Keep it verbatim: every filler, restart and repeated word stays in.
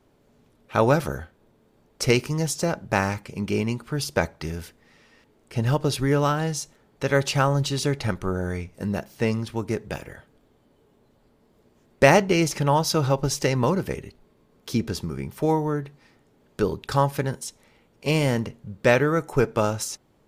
However, taking a step back and gaining perspective can help us realize that our challenges are temporary and that things will get better. Bad days can also help us stay motivated, keep us moving forward, build confidence, and better equip us